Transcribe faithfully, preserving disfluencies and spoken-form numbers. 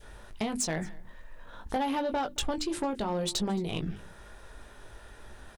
Answer: that I have about twenty-four dollars to my name.